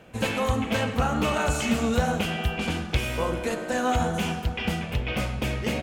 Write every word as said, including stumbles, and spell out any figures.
Contemplando la ciudad, ¿por qué te vas?